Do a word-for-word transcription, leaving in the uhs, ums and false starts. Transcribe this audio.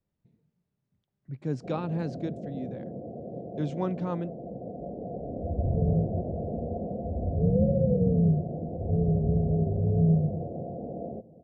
because God has good for you there. There's one common...